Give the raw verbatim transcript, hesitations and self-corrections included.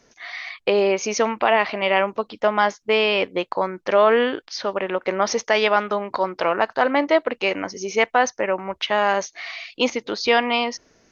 Eh, sí son para generar un poquito más de, de control sobre lo que no se está llevando un control actualmente, porque no sé si sepas, pero muchas instituciones